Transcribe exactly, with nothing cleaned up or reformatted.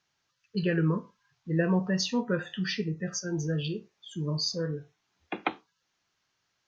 Également, les lamentations peuvent toucher les personnes âgées, souvent seules.